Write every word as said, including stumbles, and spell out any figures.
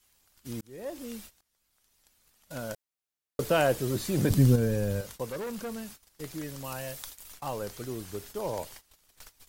І Єві повертається з усіма цими подарунками, які він має, але плюс до цього